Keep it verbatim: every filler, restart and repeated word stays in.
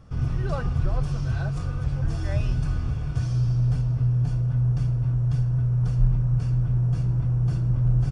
You like got some acid or something? Great.